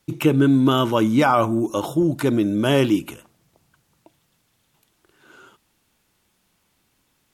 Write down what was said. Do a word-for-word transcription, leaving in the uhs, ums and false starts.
مما ضيعه أخوك من مالك.